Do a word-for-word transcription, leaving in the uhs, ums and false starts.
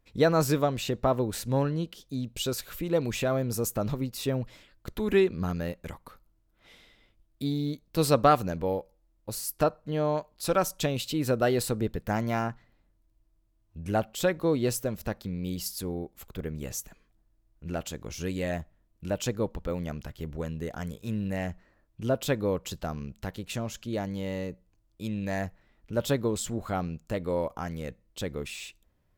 Ja nazywam się Paweł Smolnik i przez chwilę musiałem zastanowić się, który mamy rok. I to zabawne, bo ostatnio coraz częściej zadaję sobie pytania, dlaczego jestem w takim miejscu, w którym jestem? Dlaczego żyję? Dlaczego popełniam takie błędy, a nie inne? Dlaczego czytam takie książki, a nie inne? Dlaczego słucham tego, a nie czegoś